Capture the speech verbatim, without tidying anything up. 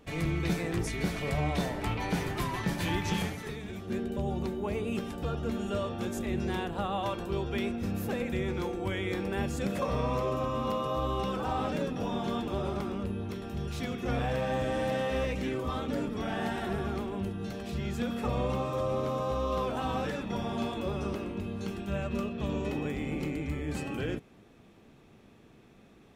begin to crawl. Did you keep it all the way? But the love that's in that heart will be fading away, and that's a cold-hearted woman. She'll drag you underground. She's a cold-hearted woman that will always live.